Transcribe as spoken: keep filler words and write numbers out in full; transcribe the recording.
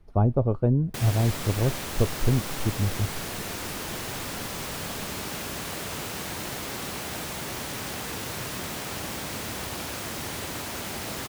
Weitere Rennen erreichte Ross Top fünf Ergebnisse.